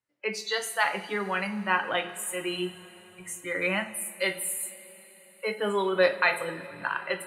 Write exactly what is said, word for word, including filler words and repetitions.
It's just that if you're wanting that like city experience, it's it feels a little bit isolated from that. It's